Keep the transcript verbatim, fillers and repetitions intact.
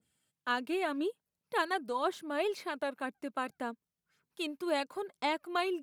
আগে আমি টানা দশ মাইল সাঁতার কাটতে পারতাম, কিন্তু এখন এক মাইল